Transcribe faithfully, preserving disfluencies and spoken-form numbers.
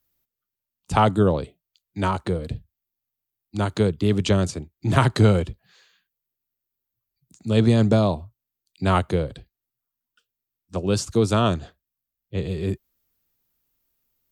Todd Gurley, not good. Not good. David Johnson, not good. Le'Veon Bell, not good. The list goes on. It, it,